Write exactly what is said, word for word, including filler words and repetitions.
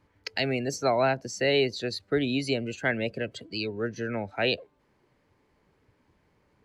I mean, this is all I have to say. It's just pretty easy. I'm just trying to make it up to the original height.